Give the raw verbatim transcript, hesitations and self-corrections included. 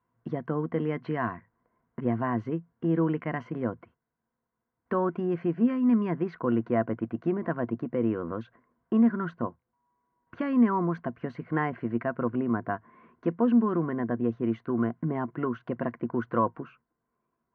για το o.gr. Διαβάζει η Ρούλη Καρασιλιώτη. Το ότι η εφηβεία είναι μια δύσκολη και απαιτητική μεταβατική περίοδος είναι γνωστό. Ποια είναι όμως τα πιο συχνά εφηβικά προβλήματα και πώς μπορούμε να τα διαχειριστούμε με απλούς και πρακτικούς τρόπους?